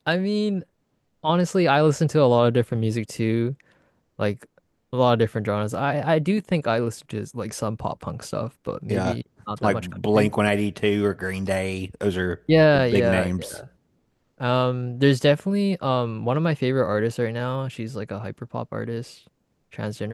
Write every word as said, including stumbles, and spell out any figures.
I mean, honestly, I listen to a lot of different music too, like a lot of different genres. I I do think I listen to like some pop punk stuff, but Yeah. maybe not that Like much country. Blink one eighty-two or Green Day. Those are the Yeah, big yeah, names. yeah. Um, there's definitely um one of my favorite artists right now. She's like a hyperpop artist, transgender.